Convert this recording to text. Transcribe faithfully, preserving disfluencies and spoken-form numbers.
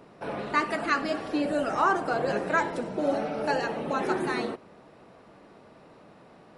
ta cần thao viên kia rương là ó rồi có rửa trọt chụp pu từ ở quan sập say